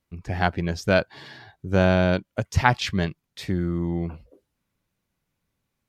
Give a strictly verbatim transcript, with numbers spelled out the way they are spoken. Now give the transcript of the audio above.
to happiness, that that attachment to